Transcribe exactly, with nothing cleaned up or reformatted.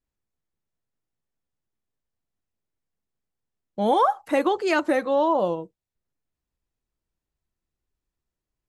어? 백억이야, 백억.